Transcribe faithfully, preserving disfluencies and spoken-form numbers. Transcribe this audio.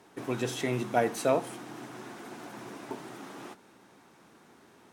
It will just change it by itself.